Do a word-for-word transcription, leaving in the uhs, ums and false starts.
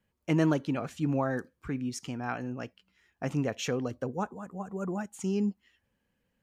And then like, you know, a few more previews came out and like, I think that showed like the what, what, what, what, what scene.